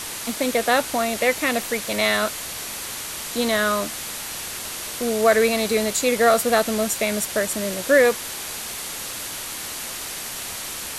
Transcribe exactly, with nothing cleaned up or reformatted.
I think at that point, they're kind of freaking out. You know, what are we going to do in the Cheetah Girls without the most famous person in the group?